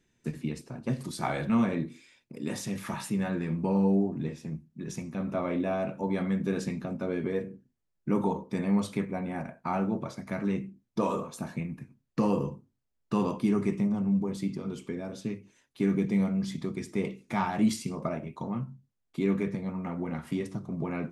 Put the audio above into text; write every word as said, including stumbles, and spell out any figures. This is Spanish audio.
de fiesta. Ya tú sabes, ¿no? El, les fascina el dembow, les, en- les encanta bailar, obviamente les encanta beber. Loco, tenemos que planear algo para sacarle todo a esta gente. Todo, todo. Quiero que tengan un buen sitio donde hospedarse. Quiero que tengan un sitio que esté carísimo para que coman. Quiero que tengan una buena fiesta con buen alcohol.